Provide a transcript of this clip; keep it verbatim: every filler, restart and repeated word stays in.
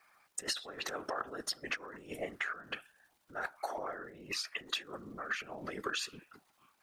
This wiped out Bartlett's majority and turned Macquarie's into a marginal Labour seat.